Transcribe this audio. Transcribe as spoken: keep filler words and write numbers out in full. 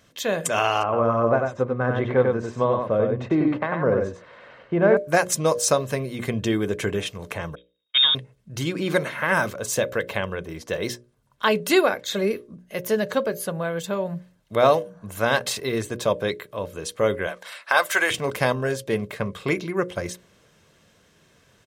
Sure. Ah, well, that's the magic of the smartphone. Two cameras. You know, that's not something you can do with a traditional camera. Do you even have a separate camera these days? I do, actually. It's in a cupboard somewhere at home. Well, that is the topic of this programme. Have traditional cameras been completely replaced